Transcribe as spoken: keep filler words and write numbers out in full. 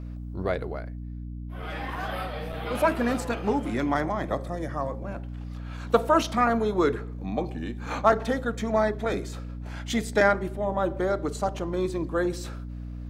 right away. It was like an instant movie in my mind. I'll tell you how it went. The first time we would monkey, I'd take her to my place. She'd stand before my bed with such amazing grace.